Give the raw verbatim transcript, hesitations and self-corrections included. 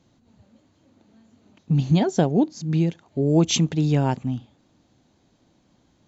меня зовут сбер очень приятный